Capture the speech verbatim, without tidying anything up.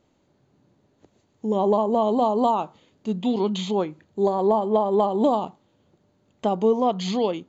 ла ла ла ла ла ты дура джой ла ла ла ла ла та была джой